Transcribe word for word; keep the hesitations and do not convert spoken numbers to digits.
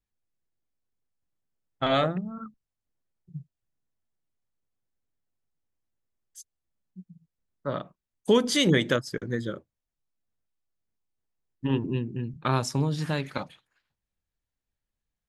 Ah,あ、高知にはいたんですよね、じゃあ。うんうんうん。ああ、その時代か。